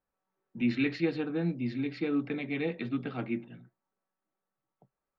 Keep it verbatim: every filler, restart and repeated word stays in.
Dislexia zer den dislexia dutenek ere ez dute jakiten.